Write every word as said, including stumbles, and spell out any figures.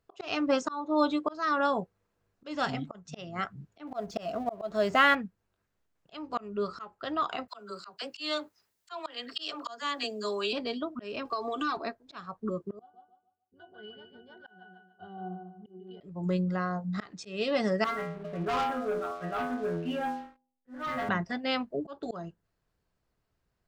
cho em về sau thôi chứ có sao đâu. Bây giờ em còn trẻ, em còn trẻ, em còn còn thời gian, em còn được học cái nọ, em còn được học cái kia. Xong rồi đến khi em có gia đình rồi ấy, đến lúc đấy em có muốn học em cũng chả học được nữa. Lúc đấy thứ nhất là ờ, điều kiện của mình là hạn chế về thời gian này, phải lo cho người nọ, phải lo cho người kia. Thứ hai là bản thân em cũng có tuổi,